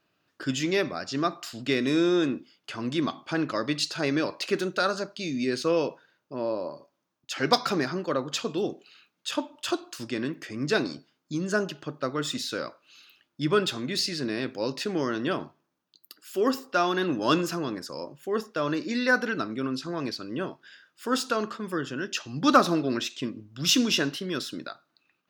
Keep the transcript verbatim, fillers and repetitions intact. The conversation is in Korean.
그 중에 마지막 두 개는 경기 막판 garbage time에 어떻게든 따라잡기 위해서 어, 절박함에 한 거라고 쳐도 첫, 첫 두 개는 굉장히 인상 깊었다고 할 수 있어요. 이번 정규 시즌에 볼티모어는요. fourth down and one 상황에서 fourth down에 일 야드를 남겨놓은 상황에서는요. first down conversion을 전부 다 성공을 시킨 무시무시한 팀이었습니다.